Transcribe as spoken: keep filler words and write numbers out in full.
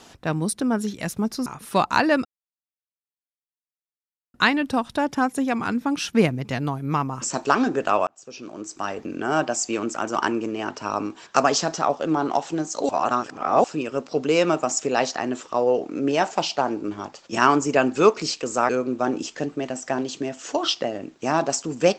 Da musste man sich erstmal zusammen. Vor allem eine Tochter tat sich am Anfang schwer mit der neuen Mama. Es hat lange gedauert zwischen uns beiden, ne, dass wir uns also angenähert haben. Aber ich hatte auch immer ein offenes Ohr auch für ihre Probleme, was vielleicht eine Frau mehr verstanden hat. Ja, und sie dann wirklich gesagt irgendwann, ich könnte mir das gar nicht mehr vorstellen, ja, dass du weg